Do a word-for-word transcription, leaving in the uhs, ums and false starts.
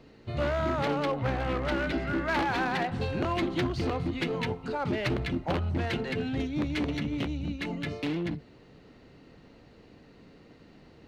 The well runs dry, no use of you coming on bended knees.